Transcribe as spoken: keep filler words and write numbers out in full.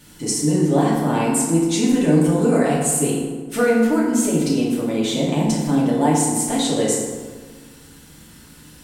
To smooth laugh lines with Juvederm Volure X C. For important safety information and to find a licensed specialist,